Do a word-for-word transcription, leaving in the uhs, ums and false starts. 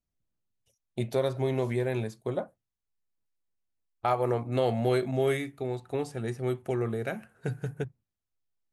¿Y tú eras muy noviera en la escuela? Ah, bueno, no, muy, muy, ¿cómo, cómo se le dice? Muy pololera.